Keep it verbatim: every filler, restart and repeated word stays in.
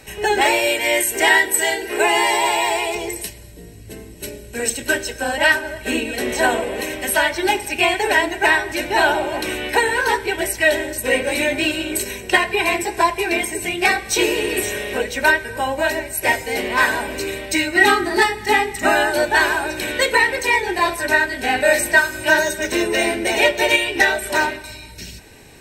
The latest dance and craze. First you put your foot out, heel and toe, then slide your legs together and around you go. Curl up your whiskers, wiggle your knees, clap your hands and flap your ears and sing out cheese. Put your right foot forward, step it out, do it on the left and twirl about. Then grab your tail and bounce around and never stop, cause we're doing the hippity nose hop.